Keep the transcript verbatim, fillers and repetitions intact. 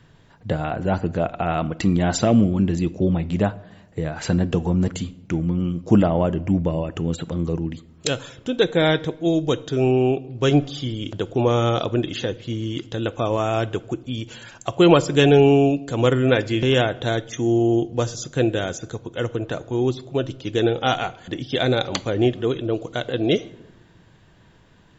da za ka ga mutum ya samu wanda zai koma gida ya sanar da gwamnati domin kulawa da dubawa ta wasu ɓangarori. Tun da ka taɓo batun banki da kuma abin da ya shafi tallafawa da kuɗi, akwai masu ganin kamar Najeriya ta ciwo basussukan da suka fi ƙarfinta, akwai wasu kuma da ke ganin a'a da ike ana amfani da waɗannan kuɗaɗen ne?